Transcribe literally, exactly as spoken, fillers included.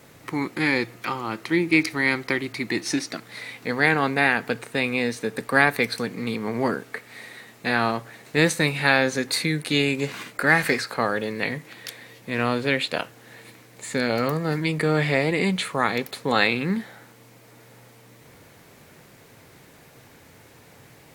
uh, uh, three gigs of RAM, thirty-two bit system. It ran on that, but the thing is that the graphics wouldn't even work. Now, this thing has a two gig graphics card in there, and all this other stuff. So, let me go ahead and try playing.